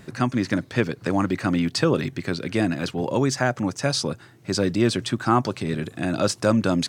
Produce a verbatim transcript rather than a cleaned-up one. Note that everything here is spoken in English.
The company is going to pivot. They want to become a utility because, again, as will always happen with Tesla, his ideas are too complicated, and us dum-dums